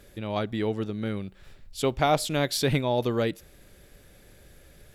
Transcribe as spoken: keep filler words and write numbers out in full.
you know, I'd be over the moon. So Pasternak's saying all the right